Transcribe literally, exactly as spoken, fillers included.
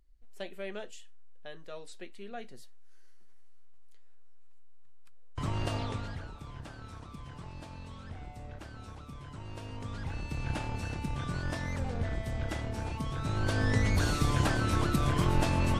Thank you very much, and I'll speak to you later.